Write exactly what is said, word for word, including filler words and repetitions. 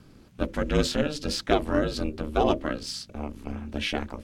the producers, discoverers, and developers of uh, the Shackle.